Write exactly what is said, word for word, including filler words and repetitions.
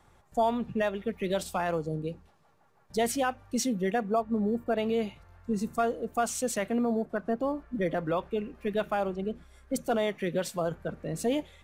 Form level के triggers fire हो जाएंगे। जैसे आप किसी डेटा ब्लॉक में मूव करेंगे, किसी फर्स्ट से सेकंड में मूव करते हैं तो डेटा ब्लॉक के ट्रिगर फायर हो जाएंगे। इस तरह ये ट्रिगर्स वर्क करते हैं। सही है।